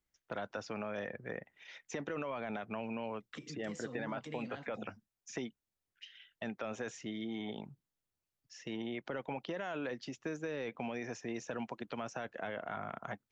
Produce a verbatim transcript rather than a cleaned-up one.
tratas uno de, de... Siempre uno va a ganar, ¿no? Uno Que- que siempre eso, tiene uno más quiere puntos ganar que otro. con... Sí, entonces sí, sí, pero como quiera, el, el chiste es de, como dices, sí, ser un poquito más ac- a- a-